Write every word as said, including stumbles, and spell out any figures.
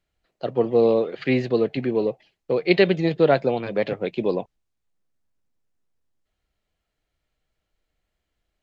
তারপর বলো ফ্রিজ বলো, টিভি বলো। তো এই টাইপের জিনিসগুলো রাখলে মনে হয় বেটার হয়, কি বলো?